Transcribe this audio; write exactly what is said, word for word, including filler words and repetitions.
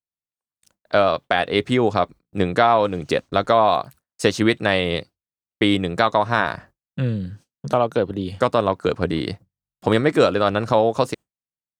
เอ่อแปด April ครับหนึ่งเก้าหนึ่งเจ็ดแล้วก็เสียชีวิตในปีหนึ่งเก้าเก้าห้าอืมตอนเราเกิดพอดีก็ตอนเราเกิดพอดีผมยังไม่เกิดเลยตอนนั้นเขาเขา